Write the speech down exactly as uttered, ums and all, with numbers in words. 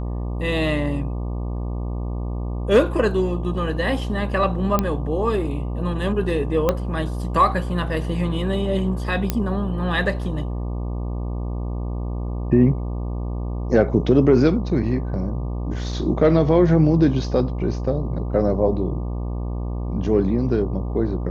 é, âncora do, do Nordeste, né? Aquela Bumba Meu Boi, eu não lembro de, de outra, mas que toca aqui na festa junina e a gente sabe que não, não é daqui, né? Sim. E a cultura do Brasil é muito rica, né? O carnaval já muda de estado para estado, né? O carnaval do, de Olinda é uma coisa, o